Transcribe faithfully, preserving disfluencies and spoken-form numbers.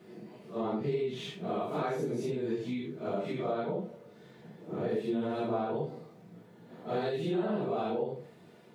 On page uh, five seventeen of the Pew, uh, Pew Bible, uh, if you don't have a Bible. Uh, if you don't have a Bible,